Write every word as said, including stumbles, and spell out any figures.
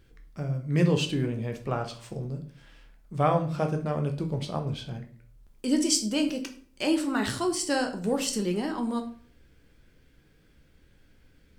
uh, middelsturing heeft plaatsgevonden. Waarom gaat dit nou in de toekomst anders zijn? Dat is denk ik een van mijn grootste worstelingen. Omdat